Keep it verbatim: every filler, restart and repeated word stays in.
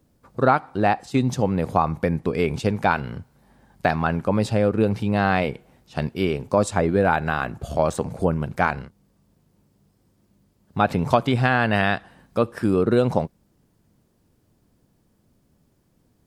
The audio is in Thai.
รักและชื่นชมในความเป็นตัวเองเช่นกันแต่มันก็ไม่ใช่เรื่องที่ง่ายฉันเองก็ใช้เวลานานพอสมควรเหมือนกันมาถึงข้อที่ห้านะฮะก็คือเรื่องของ